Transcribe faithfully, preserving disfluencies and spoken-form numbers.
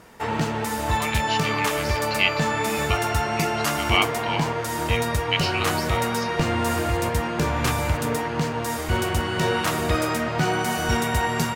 Universität und bewarb dort den Bachelorabsatz.